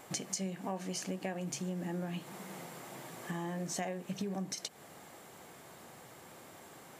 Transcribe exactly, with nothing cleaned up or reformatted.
it to obviously go into your memory. And so if you wanted to